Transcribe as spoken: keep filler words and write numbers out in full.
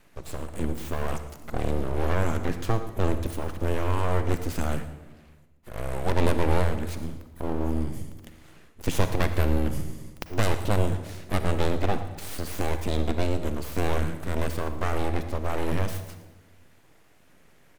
Alltså inför att gå in och göra. Det tror jag inte folk, men jag har lite så här, jag vill leverera liksom. Och försöker verkligen, verkligen, även om det är en grupp, så ser till individen och ser, kan läsa varje rytta, varje häst.